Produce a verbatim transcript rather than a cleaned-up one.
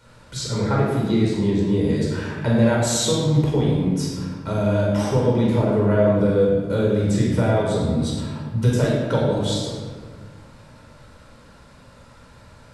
And we had it for years and years and years, and then at some point, uh, probably kind of around the early two thousands, the tape got lost.